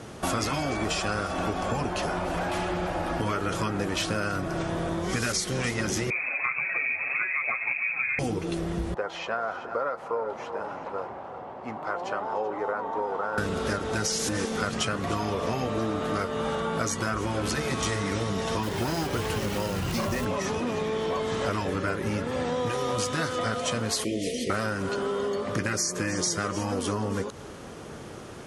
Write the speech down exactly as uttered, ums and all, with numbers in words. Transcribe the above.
فضای شهر رو پر کرد. مورخان نوشتند به دستور یزید در شهر برافراشتند و این پرچم‌های رنگارنگ در دست پرچمدارها بود و از دروازه جیرون تا باب تومان دیده می‌شد. علاوه بر این نوزده پرچم سرخ رنگ به دست سربازان